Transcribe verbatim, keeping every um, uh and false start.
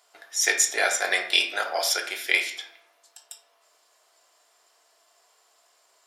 setzte er seinen Gegner außer Gefecht.